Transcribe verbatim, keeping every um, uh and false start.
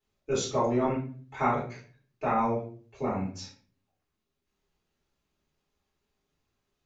Ysgolion Parc Dal Plant.